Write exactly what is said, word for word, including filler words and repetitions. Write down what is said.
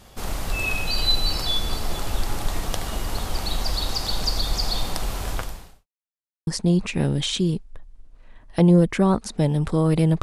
Nature of a sheep. I knew a draughtsman employed in a